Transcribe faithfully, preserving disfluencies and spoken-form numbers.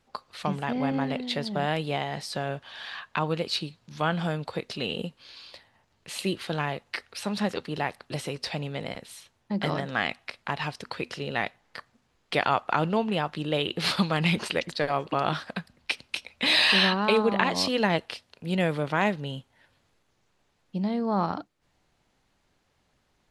from Is like where my lectures it? were. Yeah, so I would literally run home quickly, sleep for like sometimes it would be like let's say twenty minutes, Oh and God. then like I'd have to quickly like get up. I'll normally I'll be late for my next lecture, but it would Wow. actually like, you know, revive me. You know what?